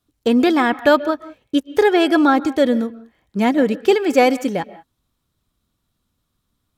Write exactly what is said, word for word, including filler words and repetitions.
എൻറെ ലാപ്ടോപ്പ് ഇത്ര വേഗം മാറ്റിത്തരുന്നു ഞാൻ ഒരിക്കലും വിചാരിച്ചില്ല.